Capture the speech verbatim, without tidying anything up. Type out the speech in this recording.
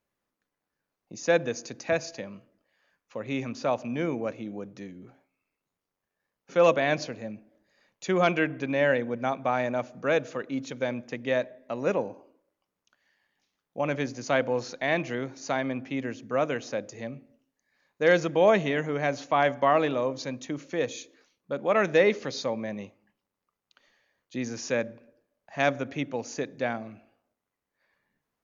He said this to test him, for he himself knew what he would do. Philip answered him, Two hundred denarii would not buy enough bread for each of them to get a little. One of his disciples, Andrew, Simon Peter's brother, said to him, There is a boy here who has five barley loaves and two fish, but what are they for so many? Jesus said, Have the people sit down.